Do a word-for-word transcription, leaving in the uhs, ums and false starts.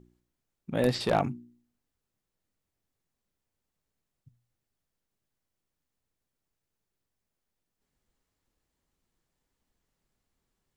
ماشي يا عم.